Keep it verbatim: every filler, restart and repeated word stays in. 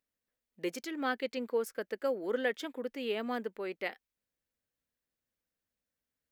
Digital marketing course கத்துக்க ஒரு லட்சம் கொடுத்து ஏமாந்து போயிட்டேன்.